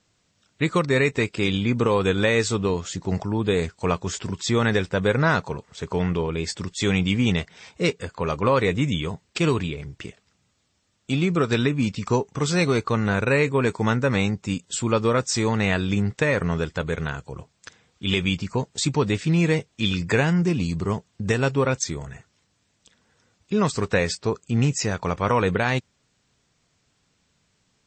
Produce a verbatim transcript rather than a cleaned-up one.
Ricorderete che il libro dell'Esodo si conclude con la costruzione del tabernacolo, secondo le istruzioni divine, e con la gloria di Dio che lo riempie. Il libro del Levitico prosegue con regole e comandamenti sull'adorazione all'interno del tabernacolo. Il Levitico si può definire il grande libro dell'adorazione. Il nostro testo inizia con la parola ebraica